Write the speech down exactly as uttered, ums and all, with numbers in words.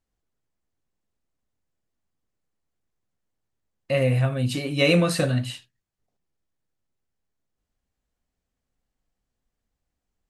É, realmente. E é emocionante.